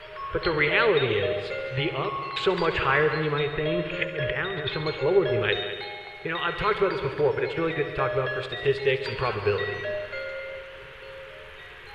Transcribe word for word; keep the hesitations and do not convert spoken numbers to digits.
But the reality is, the up is so much higher than you might think, and the down is so much lower than you might think. You know, I've talked about this before, but it's really good to talk about for statistics and probability.